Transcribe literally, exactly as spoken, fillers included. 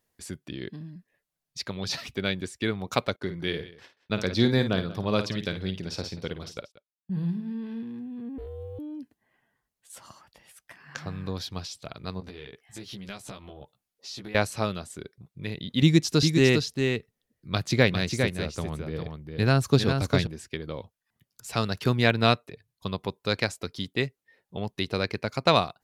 ですっていう、うん、しか申し上げてないんですけども、肩組んでなんかじゅうねん来の友達みたいな雰囲気の写真撮れました。うーん、そうですか。感動しました。なのでぜひ皆さんも渋谷サウナス、ね、入り口として、として間違いない施設だと思うんで、値段少しお高いんですけれど、サウナ興味あるなってこのポッドキャスト聞いて思っていただけた方は